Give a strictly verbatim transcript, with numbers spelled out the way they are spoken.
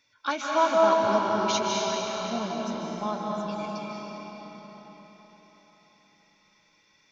I've thought about whether we should find coins and models in it.